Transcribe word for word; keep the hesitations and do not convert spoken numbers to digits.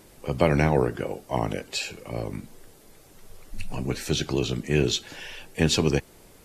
about an hour ago on it, um, on what physicalism is, and some of the